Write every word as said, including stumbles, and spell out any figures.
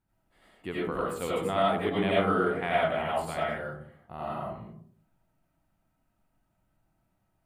give, give birth. birth. So, so it's not, they would never have an outsider um,